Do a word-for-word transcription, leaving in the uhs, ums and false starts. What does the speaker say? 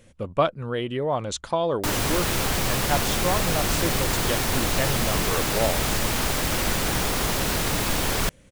The button radio on his collar was working and had strong enough signal to get through any number of walls.